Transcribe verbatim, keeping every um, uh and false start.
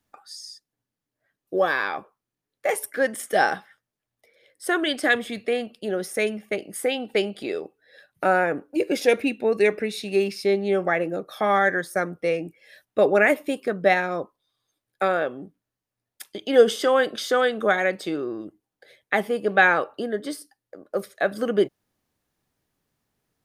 Wow. That's good stuff. So many times you think, you know, saying th- saying thank you. Um, you can show people their appreciation, you know, writing a card or something. But when I think about um, you know, showing showing gratitude, I think about, you know, just a, a little bit